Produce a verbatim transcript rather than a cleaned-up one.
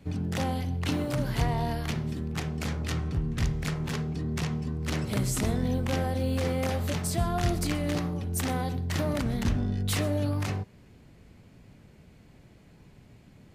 that you have. Has anybody ever told you it's not coming true?